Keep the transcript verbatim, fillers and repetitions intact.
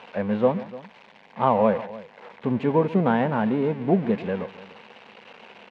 Amazon? आं हय, तुमचे कडसून हांवें हालीं एक बूक घेतलेलो.